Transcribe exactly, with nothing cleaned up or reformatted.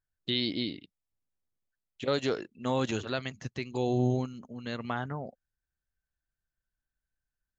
Y, y yo, yo, no, yo solamente tengo un, un hermano.